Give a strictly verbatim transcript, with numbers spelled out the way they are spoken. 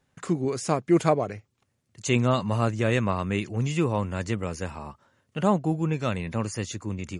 ခုကိုအစပြောထားပါတယ်။တစ်ချိန်ကမဟာသီယာရဲ့မဟာမိတ်ဝန်ကြီးချုပ်ဟောင်းနာဂျစ်ဘရာဇက်ဟာ၂၀၀၉ခုနှစ်ကနေ၂၀၁၈ခုနှစ်ထိ